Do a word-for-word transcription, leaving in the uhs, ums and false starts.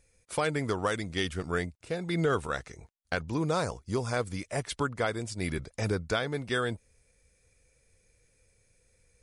Finding the right engagement ring can be nerve-wracking. At Blue Nile, you'll have the expert guidance needed and a diamond guarantee.